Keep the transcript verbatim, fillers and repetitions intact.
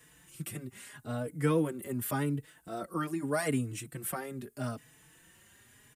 You can uh, go and, and find uh, early writings. You can find uh,